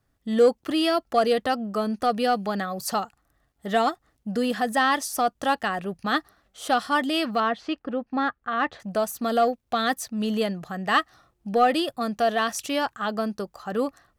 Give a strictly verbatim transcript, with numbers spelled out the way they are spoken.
लोकप्रिय पर्यटक गन्तव्य बनाउँछ र दुई हजार सत्रका रूपमा सहरले वार्षिक रूपमा आठ दशमलव पाँच मिलियनभन्दा बढी अन्तर्राष्ट्रिय आगन्तुकहरू